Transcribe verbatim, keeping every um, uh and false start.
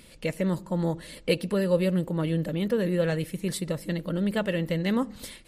que hacemos como equipo de gobierno y como ayuntamiento debido a la difícil situación económica, pero entendemos